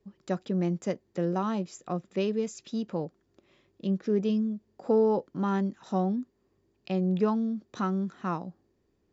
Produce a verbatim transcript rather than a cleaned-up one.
documented the lives of various people, including Koh Mun Hong and Yong Pung How.